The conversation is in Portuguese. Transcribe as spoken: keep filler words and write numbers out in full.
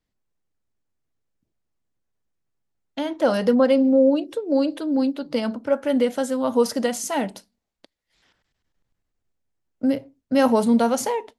É, então, eu demorei muito, muito, muito tempo para aprender a fazer um arroz que desse certo. Me- Meu arroz não dava certo.